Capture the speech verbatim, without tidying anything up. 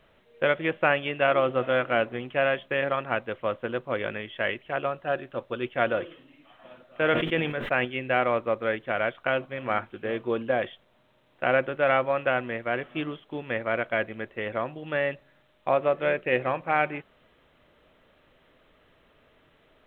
ترافیک سنگین در آزادراه قزوین کرج تهران حد فاصله پایانه شهید کلانتری تا پل کلاک. ترافیک نیمه سنگین در آزادراه کرج قزوین محدوده گلدشت. تردد روان در محور فیروزکوه، محور قدیم تهران بومن، آزادراه تهران پردیس